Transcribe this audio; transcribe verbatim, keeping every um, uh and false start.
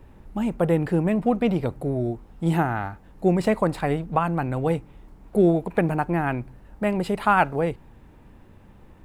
ไม่ประเด็นคือแม่งพูดไม่ดีกับกูอีห่ากูไม่ใช่คนใช้บ้านมันนะเว้ยกูก็เป็นพนักงานแม่งไม่ใช่ทาสเว้ย